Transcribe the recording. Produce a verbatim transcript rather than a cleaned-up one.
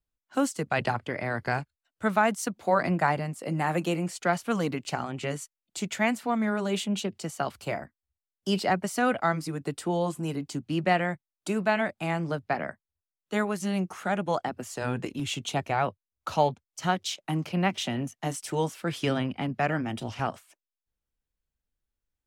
hosted by Doctor Erica, provides support and guidance in navigating stress-related challenges to transform your relationship to self-care. Each episode arms you with the tools needed to be better, do better, and live better. There was an incredible episode that you should check out called Touch and Connections as Tools for Healing and Better Mental Health.